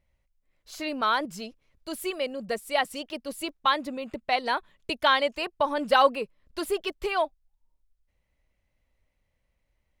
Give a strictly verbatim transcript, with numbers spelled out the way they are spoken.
ਸ੍ਰੀਮਾਨ ਜੀ, ਤੁਸੀਂ ਮੈਨੂੰ ਦੱਸਿਆ ਸੀ ਕੀ ਤੁਸੀਂ ਪੰਜ ਮਿੰਟ ਪਹਿਲਾਂ ਟਿਕਾਣੇ 'ਤੇ ਪਹੁੰਚ ਜਾਓਗੇ। ਤੁਸੀਂ ਕਿੱਥੇ ਹੋ?